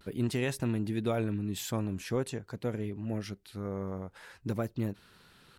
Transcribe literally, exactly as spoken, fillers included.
интересном индивидуальном инвестиционном счете, который может э, давать мне